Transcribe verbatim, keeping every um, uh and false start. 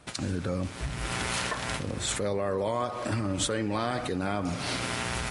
It uh, uh, fell our lot, uh, seemed like, and I'm